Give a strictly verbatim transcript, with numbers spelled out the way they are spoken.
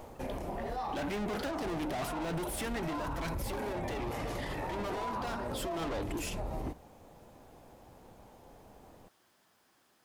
La più importante novità fu l'adozione della trazione anteriore, prima volta su una Lotus.